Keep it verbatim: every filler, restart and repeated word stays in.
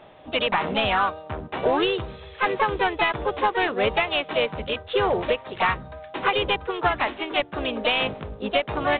들이 많네요. 오 위 삼성전자 포터블 외장 에스에스디 티 오 오백 기가 파리 제품과 같은 제품인데 이 제품은